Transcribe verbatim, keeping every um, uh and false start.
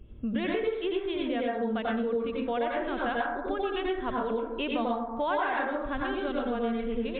British east India company কর্তৃক পরাধীনতা, উপনিবেশ স্থাপন এবং কর আরোপ স্থানীয় জনগণের থেকে